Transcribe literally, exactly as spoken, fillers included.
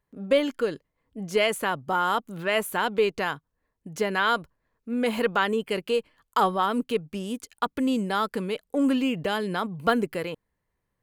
بالکل! جیسا باپ ویسا بیٹا۔ جناب، مہربانی کر کے عوام کے بیچ اپنی ناک میں انگلی ڈالنا بند کریں۔